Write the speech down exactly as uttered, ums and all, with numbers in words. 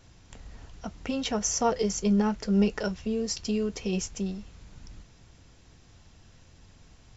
a pinch of salt is enough to make a Veal Stew tasty